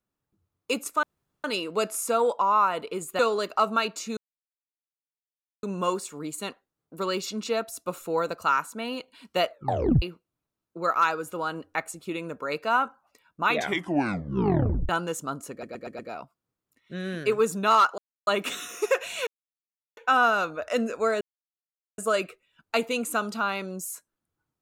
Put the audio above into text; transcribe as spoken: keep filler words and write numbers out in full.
it's funny. What's so odd is that, so like of my two most recent relationships before the classmate, that where I was the one executing the breakup, my yeah. takeaway done this months ago. Go, go, go, go. Mm. It was not like, um, and whereas like, I think sometimes